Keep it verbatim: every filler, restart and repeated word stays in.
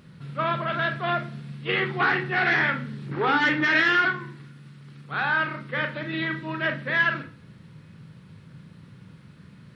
Sobretot i guanyarem! Guanyarem perquè tenim un exèrcit